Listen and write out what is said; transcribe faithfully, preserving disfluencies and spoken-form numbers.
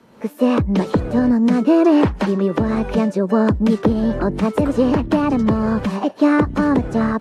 癖の人の流れ君は感情をに気を立てるし誰も笑顔のジョブ